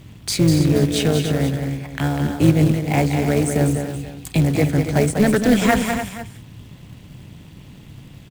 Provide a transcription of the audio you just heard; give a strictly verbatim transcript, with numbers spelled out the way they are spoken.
to your children, um, even as you raise them in a different place. Number three, have